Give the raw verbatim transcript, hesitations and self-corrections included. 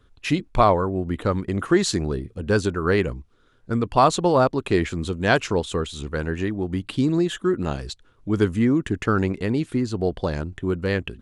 cheap power will become increasingly a desideratum, and the possible applications of natural sources of energy will be keenly scrutinized with a view to turning any feasible plan to advantage.